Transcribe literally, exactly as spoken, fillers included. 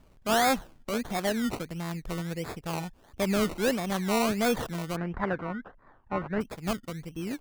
Well, thank heavens, said the man pulling at his cigar, then most women are more emotional than intelligent, as nature meant them to be.